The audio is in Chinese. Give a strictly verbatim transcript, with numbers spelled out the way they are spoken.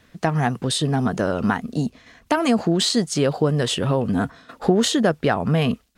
当然不是那么的满意。当年胡适结婚的时候呢，胡适的表妹